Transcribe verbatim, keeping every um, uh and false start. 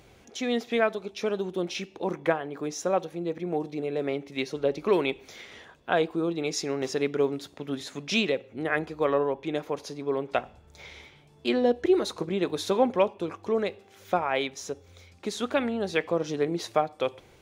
Ci viene spiegato che ci era dovuto un chip organico installato fin dai primi ordini elementi dei soldati cloni, ai cui ordini essi non ne sarebbero potuti sfuggire, neanche con la loro piena forza di volontà. Il primo a scoprire questo complotto è il clone Fives, che sul cammino si accorge del misfatto